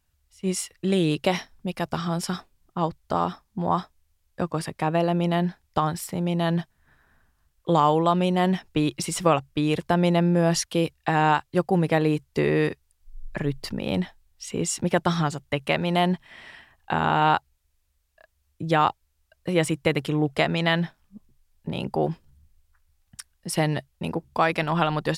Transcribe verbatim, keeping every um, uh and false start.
siis liike, mikä tahansa auttaa mua. Joko se käveleminen, tanssiminen, laulaminen, pi- siis voi olla piirtäminen myöskin, ää, joku mikä liittyy rytmiin, siis mikä tahansa tekeminen ää, ja, ja sitten tietenkin lukeminen niin kuin sen niin kuin kaiken ohella, mutta jos